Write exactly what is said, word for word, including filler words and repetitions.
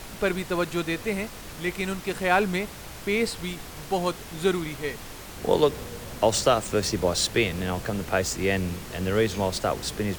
पर भी तवज्जो देते हैं, लेकिन उनके ख्याल में पेस भी बहुत ज़रूरी है। Well, look, I'll start firstly by spin and I'll come to pace at the end, and the reason why I'll start with spin is